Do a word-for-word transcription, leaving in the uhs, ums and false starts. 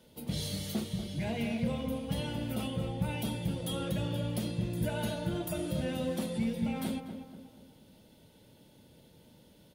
Ngày hôm em lòng anh tựa đông, giờ cứ vẫn đều chia tan.